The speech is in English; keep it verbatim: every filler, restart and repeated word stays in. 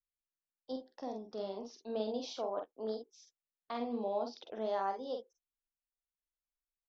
It contains many short myths and most rarely